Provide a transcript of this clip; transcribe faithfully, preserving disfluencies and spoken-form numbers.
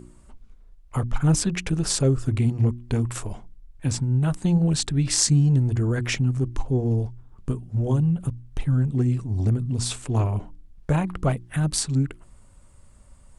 Our passage to the south again looked doubtful, as nothing was to be seen in the direction of the pole but one apparently limitless flow, backed by absolute